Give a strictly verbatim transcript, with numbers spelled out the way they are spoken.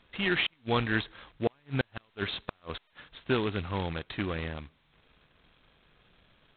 he or she wonders why in the hell their spouse still isn't home at two a m